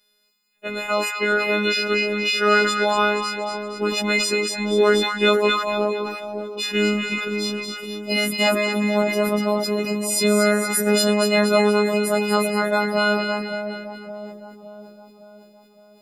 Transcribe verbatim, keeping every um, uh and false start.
And the healthcare industry insurance line, which makes it more difficult to It is definitely more difficult to be a consumer, especially when there's only one healthcare provider.